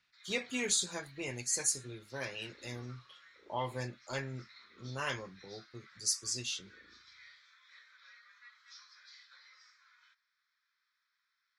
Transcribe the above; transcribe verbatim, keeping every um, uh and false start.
He appears to have been excessively vain and of an unamiable disposition.